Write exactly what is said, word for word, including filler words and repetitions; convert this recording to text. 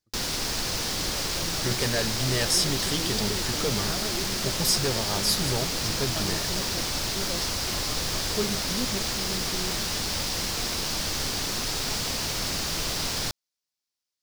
Le canal binaire symétrique étant le plus commun, on considérera souvent un code binaire.